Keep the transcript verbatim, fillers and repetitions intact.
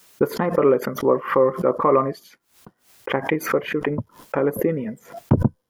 The sniper lessons were for the colonists' practice for shooting Palestinians.